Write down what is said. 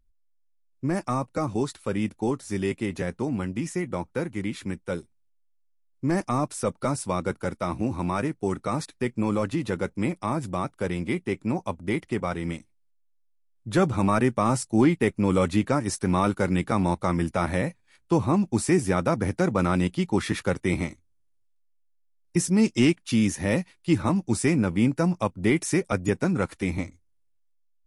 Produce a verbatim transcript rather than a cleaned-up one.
मैं आपका होस्ट फरीदकोट जिले के जैतो मंडी से डॉक्टर गिरीश मित्तल। मैं आप सबका स्वागत करता हूं हमारे पॉडकास्ट टेक्नोलॉजी जगत में। आज बात करेंगे टेक्नो अपडेट के बारे में। जब हमारे पास कोई टेक्नोलॉजी का इस्तेमाल करने का मौका मिलता है तो हम उसे ज्यादा बेहतर बनाने की कोशिश करते हैं। इसमें एक चीज है कि हम उसे नवीनतम अपडेट से अद्यतन रखते हैं।